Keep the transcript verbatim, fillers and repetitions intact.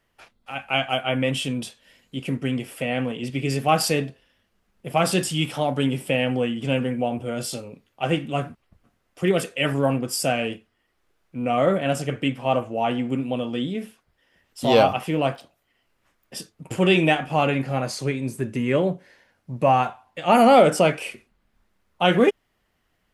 I, I, I mentioned you can bring your family is because if I said if I said to you, you can't bring your family, you can only bring one person, I think like pretty much everyone would say no, and that's like a big part of why you wouldn't want to leave. So I, Yeah. I feel like putting that part in kind of sweetens the deal. But I don't know, it's like I agree